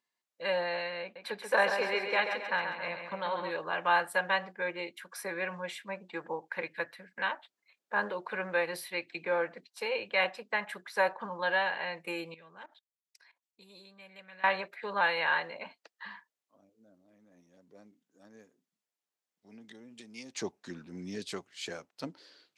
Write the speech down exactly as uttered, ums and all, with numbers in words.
Eee, çok güzel şeyleri gerçekten, eee, konu alıyorlar. Bazen ben de böyle çok severim, hoşuma gidiyor bu karikatürler. Ben de okurum böyle sürekli gördükçe. Gerçekten çok güzel konulara, eee, değiniyorlar. İyi iğnelemeler yapıyorlar yani. Aynen aynen ya ben hani bunu görünce niye çok güldüm, niye çok şey yaptım?